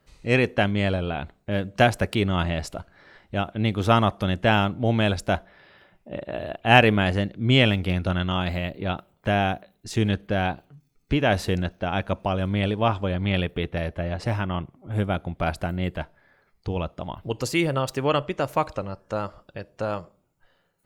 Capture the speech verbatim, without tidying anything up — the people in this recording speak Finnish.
Erittäin mielellään tästäkin aiheesta. Ja niin kuin sanottu, niin tämä on mun mielestä äärimmäisen mielenkiintoinen aihe, ja tämä synnyttää, pitäisi synnyttää aika paljon mieli, vahvoja mielipiteitä, ja sehän on hyvä, kun päästään niitä tuulettamaan. Mutta siihen asti voidaan pitää faktana, että, että